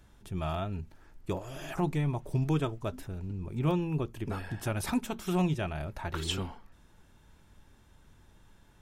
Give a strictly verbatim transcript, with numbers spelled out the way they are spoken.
하지만 여러 개의 막 곰보 자국 같은 뭐 이런 것들이 막 네. 있잖아요. 상처 투성이잖아요. 다리. 그렇죠.